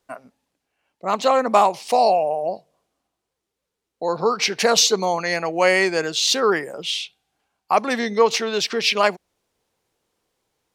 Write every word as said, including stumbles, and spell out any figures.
But I'm talking about fall or hurt your testimony in a way that is serious. I believe you can go through this Christian life